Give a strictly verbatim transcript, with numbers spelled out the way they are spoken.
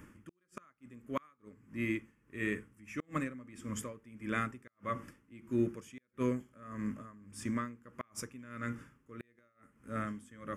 Tudo aqui tem quadro de eh, visão maneira uma vez que nós estamos em dilante cava e que por certo um, um, se manca passa aqui na colega um, senhora